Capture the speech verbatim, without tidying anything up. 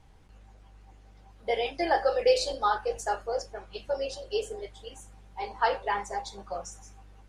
The rental accommodation market suffers from information asymmetries and high transaction costs.